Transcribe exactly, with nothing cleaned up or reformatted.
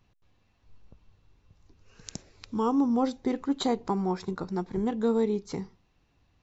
мама может переключать помощников например говорите